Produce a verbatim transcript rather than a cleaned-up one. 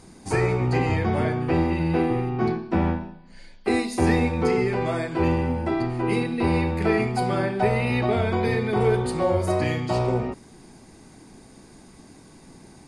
Sing dir mein Lied, ich sing dir mein Lied, in ihm klingt mein Leben, den Rhythmus, den Stumpf.